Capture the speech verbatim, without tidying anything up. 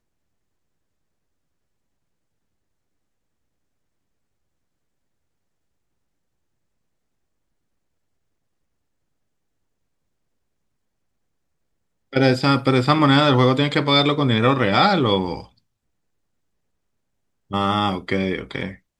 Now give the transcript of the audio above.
Pero esa, pero esa moneda del juego tienes que pagarlo con dinero real o... Ah, ok, ok.